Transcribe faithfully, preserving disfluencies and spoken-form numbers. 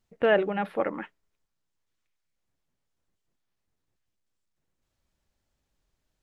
de alguna forma.